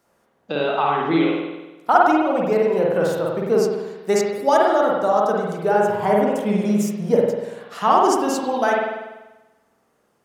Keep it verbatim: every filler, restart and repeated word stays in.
uh, are real. How deep are we getting here, Christoph? Because there's quite a lot of data that you guys haven't released yet. How is this all like